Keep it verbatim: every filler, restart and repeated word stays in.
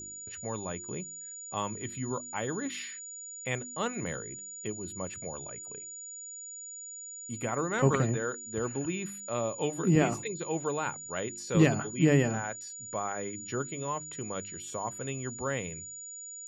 much more likely. Um, if you were Irish and unmarried, it was much more likely. You got to remember okay. their their belief uh, over yeah. these things overlap, right? So yeah. the belief yeah, yeah. that by jerking off too much, you're softening your brain.